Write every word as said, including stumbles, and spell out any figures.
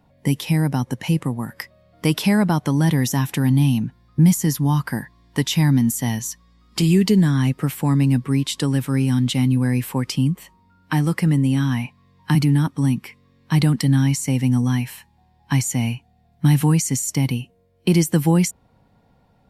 They care about the paperwork. They care about the letters after a name. Missus Walker, the chairman says, "Do you deny performing a breech delivery on January fourteenth? I look him in the eye. I do not blink. I don't deny saving a life. I say, my voice is steady. It is the voice